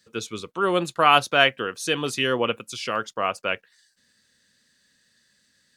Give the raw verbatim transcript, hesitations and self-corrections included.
if this was a Bruins prospect or if Sim was here, what if it's a Sharks prospect?